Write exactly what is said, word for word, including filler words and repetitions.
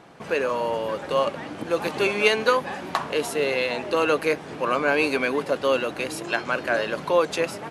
Pero todo lo que estoy viendo es en eh, todo lo que es, por lo menos a mí que me gusta todo lo que es las marcas de los coches.